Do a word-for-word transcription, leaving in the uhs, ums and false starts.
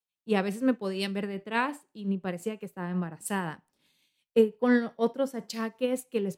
y a veces me podían ver detrás y ni parecía que estaba embarazada. Eh, con otros achaques que les